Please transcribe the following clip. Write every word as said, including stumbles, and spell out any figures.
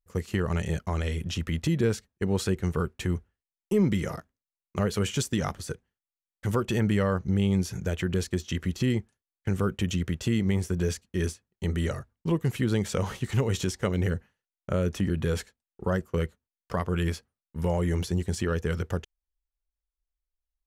click here on a, on a G P T disk, it will say convert to M B R. All right, so it's just the opposite. Convert to M B R means that your disk is G P T. Convert to G P T means the disk is M B R. A little confusing, so you can always just come in here uh, to your disk, right click, properties, volumes, and you can see right there the partition.